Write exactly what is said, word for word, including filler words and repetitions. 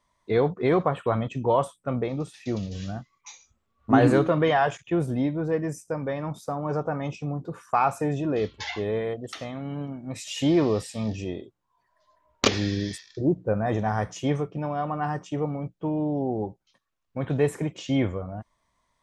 Eu, eu particularmente gosto também dos filmes, né? Mas eu Uhum. também acho que os livros, eles também não são exatamente muito fáceis de ler, porque eles têm um, um estilo, assim, de, de escrita, né? De narrativa, que não é uma narrativa muito, muito descritiva, né?